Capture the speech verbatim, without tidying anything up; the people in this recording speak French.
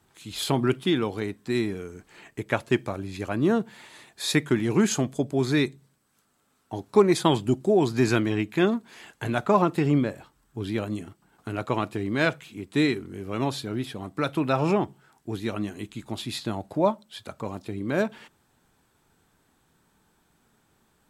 qui semble-t-il aurait été euh, écarté par les Iraniens, c'est que les Russes ont proposé, en connaissance de cause des Américains, un accord intérimaire aux Iraniens. Un accord intérimaire qui était vraiment servi sur un plateau d'argent aux Iraniens. Et qui consistait en quoi, cet accord intérimaire ?